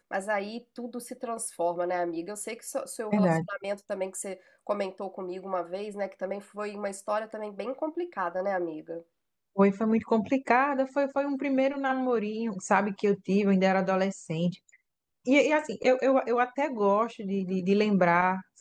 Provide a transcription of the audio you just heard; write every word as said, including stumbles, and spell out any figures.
Mas aí tudo se transforma, né, amiga? Eu sei que seu seu Verdade. relacionamento também que você comentou comigo uma vez, né, que também foi uma história também bem complicada, né, amiga? Foi, foi muito complicado. Foi, foi um primeiro namorinho, sabe, que eu tive, eu ainda era adolescente. E, e, assim, eu, eu, eu até gosto de, de, de lembrar,